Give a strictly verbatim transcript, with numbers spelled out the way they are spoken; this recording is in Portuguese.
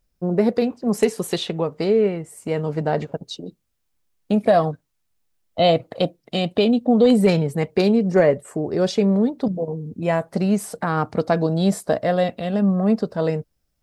Então, de repente, não sei se você chegou a ver, se é novidade para ti. Então, é, é, é Penny com dois N's, né? Penny Dreadful. Eu achei muito bom. E a atriz, a protagonista, ela é, ela é muito talentosa.